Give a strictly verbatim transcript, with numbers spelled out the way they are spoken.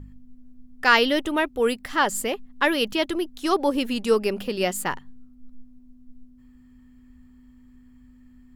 কাইলৈ তোমাৰ পৰীক্ষা আছে আৰু এতিয়া তুমি কিয় বহি ভিডিঅ' গে'ম খেলি আছা?